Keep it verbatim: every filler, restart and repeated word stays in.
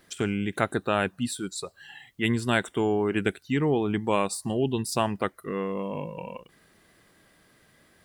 что ли, или как это описывается. Я не знаю, кто редактировал, либо Сноуден сам так... Э...